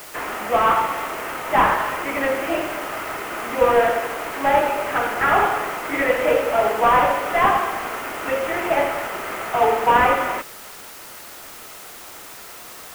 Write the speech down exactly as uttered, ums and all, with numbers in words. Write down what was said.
drop, step. You're going to take your leg, come out. You're going to take a wide step, lift your hips, a wide